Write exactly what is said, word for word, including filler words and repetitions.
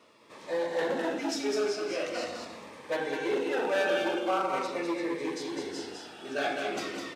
And look at these results suggest that the area where the bookmark expenditure takes place is actually